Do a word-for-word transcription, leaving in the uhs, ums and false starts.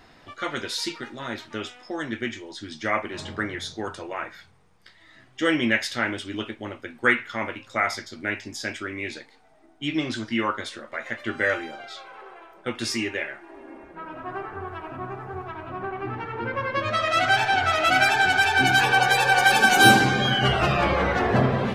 We'll cover the secret lives of those poor individuals whose job it is to bring your score to life. Join me next time as we look at one of the great comedy classics of nineteenth century music, Evenings with the Orchestra by Hector Berlioz. Hope to see you there.